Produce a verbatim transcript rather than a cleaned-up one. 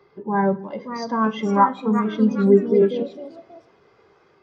wildlife, astonishing rock formations, and recreation.